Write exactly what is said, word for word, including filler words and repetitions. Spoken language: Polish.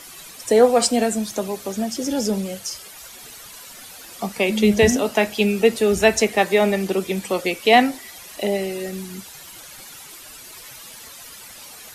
Chcę ją właśnie razem z Tobą poznać i zrozumieć. Okej, okay, czyli to jest o takim byciu zaciekawionym drugim człowiekiem.